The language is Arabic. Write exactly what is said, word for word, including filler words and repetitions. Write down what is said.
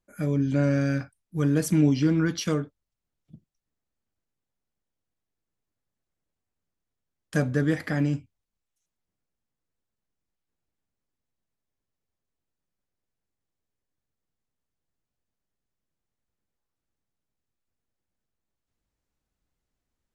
ولا ولا اسمه جون ريتشارد؟ طب ده بيحكي عن ايه؟